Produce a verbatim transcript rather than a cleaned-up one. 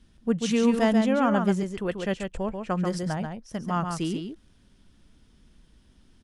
Would you venture on a visit to a church porch on this night, Saint Mark's Eve?